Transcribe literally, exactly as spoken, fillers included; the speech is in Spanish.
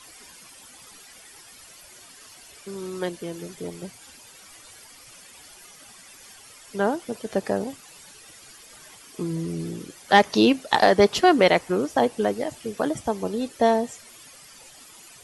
Mm, entiendo, entiendo. ¿No? ¿No te ha tocado? Mm, aquí, ah, de hecho, en Veracruz hay playas que igual están bonitas.